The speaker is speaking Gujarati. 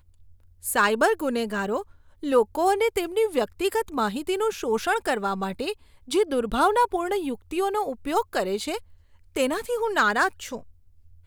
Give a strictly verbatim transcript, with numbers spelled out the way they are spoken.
સાયબર ગુનેગારો લોકો અને તેમની વ્યક્તિગત માહિતીનું શોષણ કરવા માટે જે દુર્ભાવનાપૂર્ણ યુક્તિઓનો ઉપયોગ કરે છે, તેનાથી હું નારાજ છું.